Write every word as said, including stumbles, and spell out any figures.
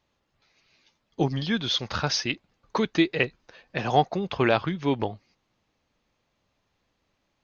Au milieu de son tracé, côté haie, elle rencontre la rue Vauban.